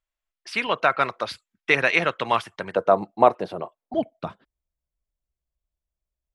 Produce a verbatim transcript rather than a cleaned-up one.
silloin tämä kannattaisi tehdä ehdottomasti, mitä tämä Martin sanoi, mutta